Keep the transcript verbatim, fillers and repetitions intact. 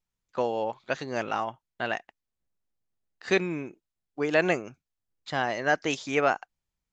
โกก็คือเงินเรานั่นแหละขึ้นวิละหนึ่งใช่แล้วตีคีบอะ